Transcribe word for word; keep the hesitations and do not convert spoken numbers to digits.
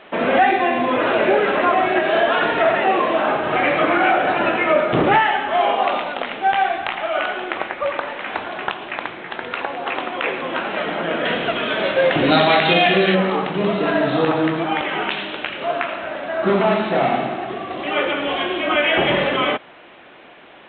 Na macie Kowalska.